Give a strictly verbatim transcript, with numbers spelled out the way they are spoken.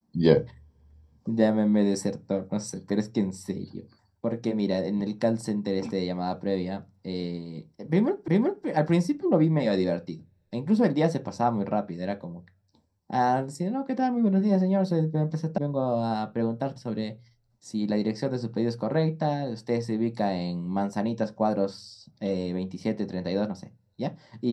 Ya. Llámeme desertor, no sé, pero es que en serio. Porque mira, en el call center este de llamada previa, eh, primero, primero, al principio lo vi medio divertido. E incluso el día se pasaba muy rápido, era como, ah, sí, no, ¿qué tal? Muy buenos días, señor. Soy el empresa tal. Vengo a preguntar sobre si la dirección de su pedido es correcta. Usted se ubica en Manzanitas, cuadros eh, veintisiete, treinta y dos, no sé, ¿ya?